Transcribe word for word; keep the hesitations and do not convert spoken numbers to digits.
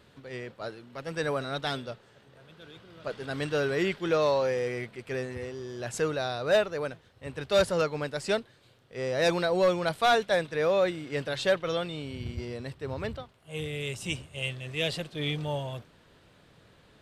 Eh, patente, bueno, no tanto. Patentamiento del vehículo, eh, que, que la cédula verde, bueno, entre toda esa documentación, eh, ¿hay alguna, ¿hubo alguna falta entre hoy y entre ayer, perdón, y en este momento? Eh, sí, en el día de ayer tuvimos